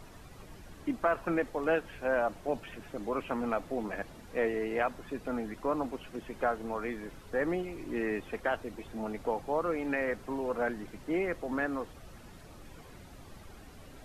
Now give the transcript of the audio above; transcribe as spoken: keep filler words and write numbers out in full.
Υπάρχουν πολλές ε, απόψεις, μπορούσαμε να πούμε. Ε, η άποψη των ειδικών, όπως φυσικά γνωρίζεις, Θέμη, ε, σε κάθε επιστημονικό χώρο είναι πλουραλιστική, επομένως